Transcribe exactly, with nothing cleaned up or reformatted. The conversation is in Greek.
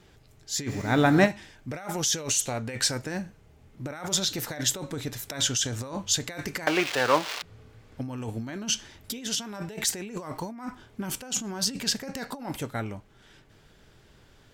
Σίγουρα, αλλά ναι, μπράβο σε όσους το αντέξατε, μπράβο σας και ευχαριστώ που έχετε φτάσει ως εδώ, σε κάτι καλύτερο ομολογουμένως, και ίσως αν αντέξετε λίγο ακόμα να φτάσουμε μαζί και σε κάτι ακόμα πιο καλό.